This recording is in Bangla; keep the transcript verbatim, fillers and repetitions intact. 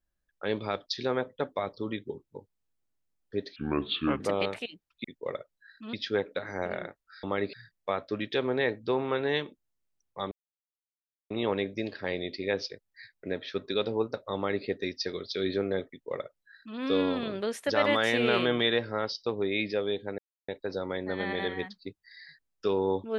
আমি ভাবছিলাম একটা পাতুরি করবো, ভেটকি মাছের। আচ্ছা, বা ভেটকি। কি করা, হুম। কিছু একটা, হ্যাঁ। হুম। আমার এই পাতুরিটা মানে একদম মানে আমি অনেকদিন খাইনি, ঠিক আছে। মানে সত্যি কথা বলতে আমারই খেতে ইচ্ছে করছে, ওই জন্য আর কি করা। তো হুম, বুঝতে পেরেছি। জামাইয়ের নামে মেরে হাঁস তো হয়েই যাবে এখানে, একটা জামাইয়ের নামে মেরে হ্যাঁ, ভেটকি। তো